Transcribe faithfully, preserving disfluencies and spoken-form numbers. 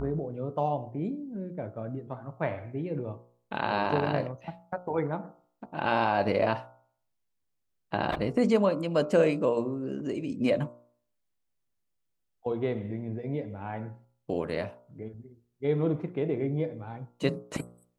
với bộ nhớ to một tí, cả cả điện thoại nó khỏe một tí là được. Chơi cái này À, nó sát sát cấu hình lắm. à thế à? À thế thế nhưng mà nhưng mà chơi có dễ bị nghiện không? Ôi game đương nhiên dễ nghiện mà anh. Ồ thế à? Game, game nó được thiết kế để gây nghiện mà anh. Chết.